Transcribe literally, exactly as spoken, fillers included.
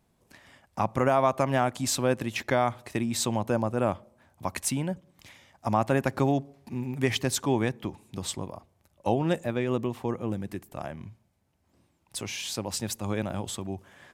a prodává tam nějaký svoje trička, které jsou na téma teda vakcín. A má tady takovou věšteckou větu, doslova. Only available for a limited time. Což se vlastně vztahuje na jeho osobu.